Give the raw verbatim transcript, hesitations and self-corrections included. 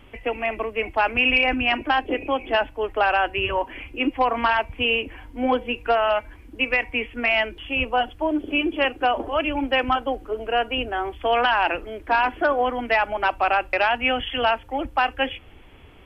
Este un membru din familie, mie îmi place tot ce ascult la radio, informații, muzică, divertisment și vă spun sincer că oriunde mă duc, în grădină, în solar, în casă, oriunde am un aparat de radio și îl ascult, parcă și